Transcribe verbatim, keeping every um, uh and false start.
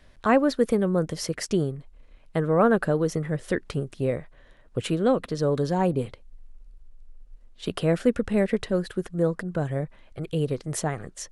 I was within a month of sixteen, and Veronica was in her thirteenth year, but she looked as old as I did. She carefully prepared her toast with milk and butter and ate it in silence,